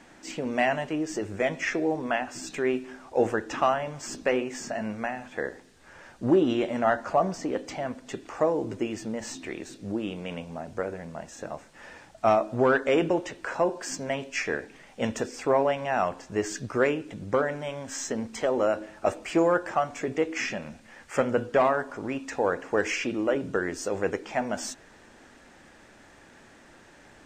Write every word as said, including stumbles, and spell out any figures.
humanity's eventual mastery over time, space, and matter. We, in our clumsy attempt to probe these mysteries, we, meaning my brother and myself, uh, were able to coax nature into throwing out this great burning scintilla of pure contradiction from the dark retort where she labors over the chemist.